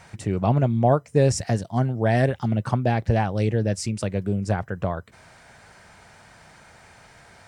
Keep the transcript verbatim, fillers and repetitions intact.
YouTube. I'm going to mark this as unread. I'm going to come back to that later. That seems like a Goons After Dark.